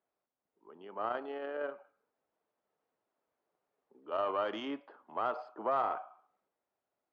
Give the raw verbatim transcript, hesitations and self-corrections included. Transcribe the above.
Внимание! Говорит Москва.